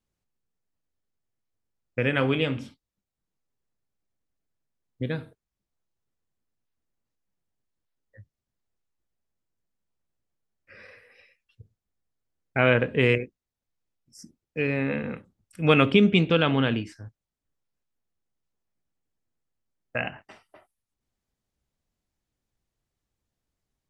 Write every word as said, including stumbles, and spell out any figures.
Serena Williams, mira. A ver, eh, eh, bueno, ¿quién pintó la Mona Lisa? Ah,